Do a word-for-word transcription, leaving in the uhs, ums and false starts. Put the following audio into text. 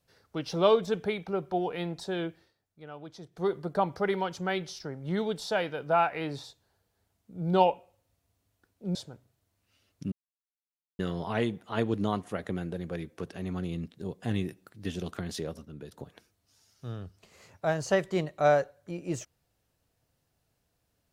which loads of people have bought into, you know, which has become pretty much mainstream, you would say that that is not investment? No, I, I would not recommend anybody put any money into any digital currency other than Bitcoin. Mm. And Saifedean, uh, is